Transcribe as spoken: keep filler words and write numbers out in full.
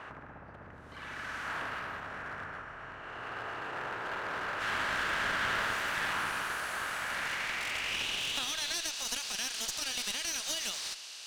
Ahora nada podrá pararnos para liberar al abuelo.